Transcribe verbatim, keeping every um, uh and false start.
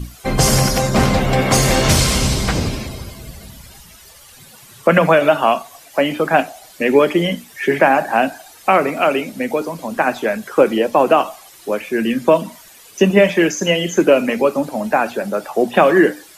观众朋友们好，欢迎收看美国之音时事大家谈二零二零美国总统大选特别报道，我是林峰。今天是四年一次的美国总统大选的投票日，